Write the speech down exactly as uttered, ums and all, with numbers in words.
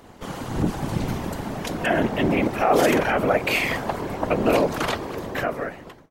And in the Impala you have like a little cover.